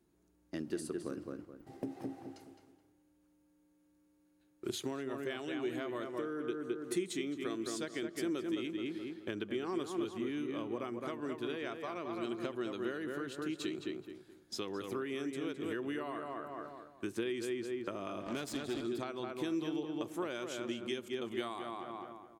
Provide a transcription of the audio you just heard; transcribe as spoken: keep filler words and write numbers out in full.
and discipline. This morning, our family, we have our third teaching from Second Timothy, and to be honest with you, uh, what I'm covering today, I thought I was going to cover in the very first teaching. So we're three into it, and here we are. Today's uh, message is entitled, Kindle Afresh the Gift of God.